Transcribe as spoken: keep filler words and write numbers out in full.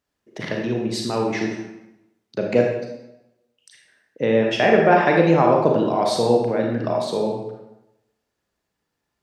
تخلّيهم يسمعوا ويشوفوا، ده بجد. آآ مش عارف بقى حاجة ليها علاقة بالأعصاب وعلم الأعصاب.